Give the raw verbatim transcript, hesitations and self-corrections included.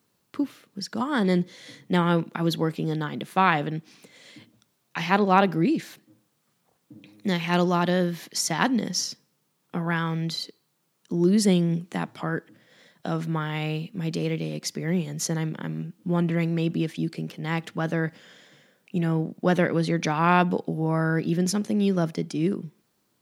poof, was gone. And now I, I was working a nine to five, and I had a lot of grief. And I had a lot of sadness around losing that part of my my day-to-day experience. And I'm I'm wondering maybe if you can connect, whether, you know, whether it was your job or even something you love to do.